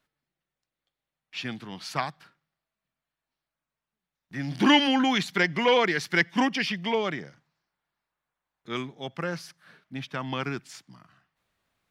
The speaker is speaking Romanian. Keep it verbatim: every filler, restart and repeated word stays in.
Și într-un sat, din drumul lui spre glorie, spre cruce și glorie, îl opresc niște amărâți, mă.